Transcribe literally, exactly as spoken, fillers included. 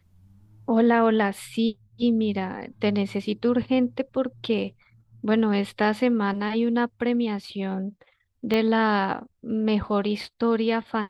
Hola, hola, sí, y mira, te necesito urgente porque, bueno, esta semana hay una premiación de la mejor historia